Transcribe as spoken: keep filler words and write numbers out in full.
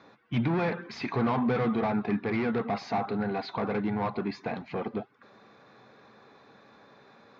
I due si conobbero durante il periodo passato nella squadra di nuoto di Stanford.